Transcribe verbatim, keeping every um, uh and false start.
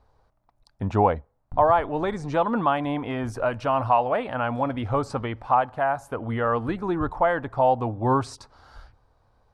Enjoy. All right, well, ladies and gentlemen, my name is uh, John Holloway, and I'm one of the hosts of a podcast that we are legally required to call The Worst